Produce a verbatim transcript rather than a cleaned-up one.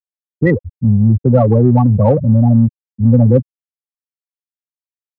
great. And we figure out where we want to go, and then I'm, I'm going to look